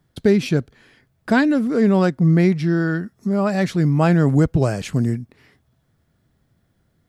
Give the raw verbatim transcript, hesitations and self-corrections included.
spaceship, kind of, you know, like major, well, actually minor whiplash when you're